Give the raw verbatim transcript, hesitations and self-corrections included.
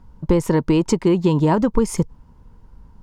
பேசுற பேச்சுக்கு எங்கேயாவது போய் செத்